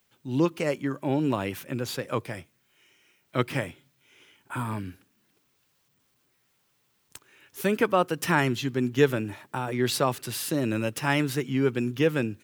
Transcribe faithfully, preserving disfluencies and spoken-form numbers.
look at your own life and to say, okay, okay. Um, think about the times you've been given uh, yourself to sin and the times that you have been given